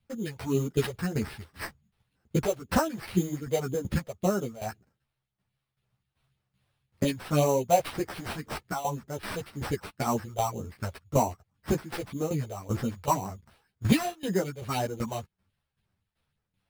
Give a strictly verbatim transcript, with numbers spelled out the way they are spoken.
to include is attorney's fees. Because attorney's fees are going to then take a third of that. And so that's sixty-six thousand. That's sixty-six thousand dollars. That's gone. Sixty-six million dollars is gone. Then you're going to divide it among